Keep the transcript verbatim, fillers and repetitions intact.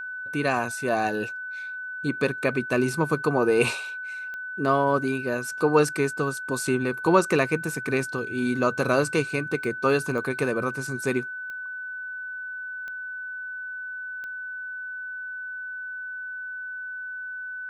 tira hacia el hipercapitalismo fue como de, no digas, ¿cómo es que esto es posible? ¿Cómo es que la gente se cree esto? Y lo aterrador es que hay gente que todavía se lo cree que de verdad es en serio.